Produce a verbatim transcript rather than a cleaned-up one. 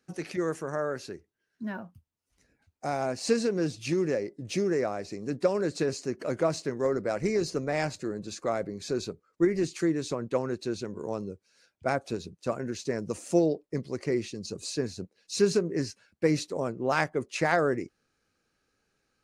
the cure for heresy. No. Uh, schism is Juda Judaizing. The Donatist that Augustine wrote about, he is the master in describing schism. Read his treatise on Donatism or on the baptism to understand the full implications of schism. Schism is based on lack of charity.